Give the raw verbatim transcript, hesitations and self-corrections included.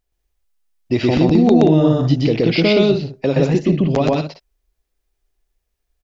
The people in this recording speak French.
Défendez-vous au moins, dites quelque chose, elle restait toute droite.